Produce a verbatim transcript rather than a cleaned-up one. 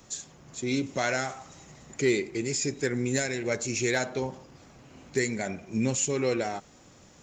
¿sí? Para que en ese terminar el bachillerato tengan no solo la